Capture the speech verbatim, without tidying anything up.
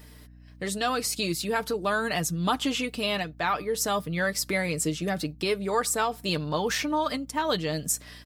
There's no excuse. You have to learn as much as you can about yourself and your experiences. You have to give yourself the emotional intelligence